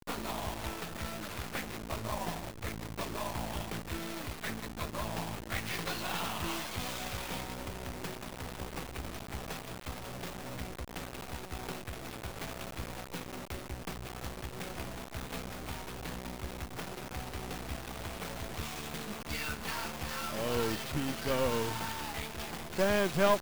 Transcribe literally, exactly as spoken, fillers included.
Oh, Chico. Fans, help